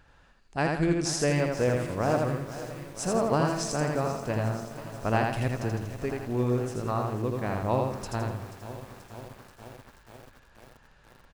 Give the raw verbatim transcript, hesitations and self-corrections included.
I couldn't stay up there forever, so at last I got down, but I kept in the thick woods and on the lookout all the time.